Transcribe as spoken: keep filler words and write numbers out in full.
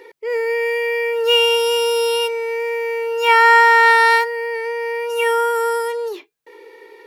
nhìn nhận nhung